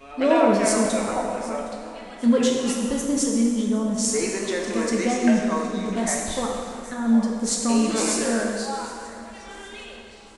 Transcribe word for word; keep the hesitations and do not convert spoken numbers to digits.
Law was a sort of copyright, in which it was the business of injured honesty to get again the best pluck and the strongest spurs.